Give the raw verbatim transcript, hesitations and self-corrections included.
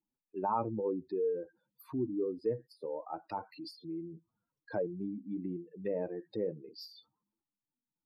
Larmoj de furiozeco atakis min, kaj mi ilin ne retenis.